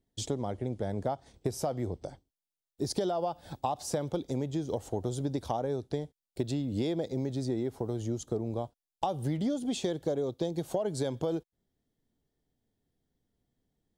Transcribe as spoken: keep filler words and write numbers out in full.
Digital marketing plan का हिस्सा भी होता है। इसके अलावा आप सैम्पल इमेजेस और फोटोज़ भी दिखा रहे होते हैं कि जी ये मैं इमेजेस या ये फ़ोटोज़ यूज़ करूँगा। आप वीडियोज़ भी शेयर कर रहे होते हैं कि फॉर एग्ज़ाम्पल